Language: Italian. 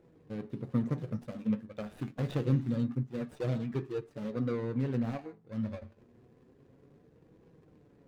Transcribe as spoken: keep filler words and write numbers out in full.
eh, tipo con quattro canzoni come tipo traffic precedenti in continuazione, in continuazione, quando mi allenavo o andavo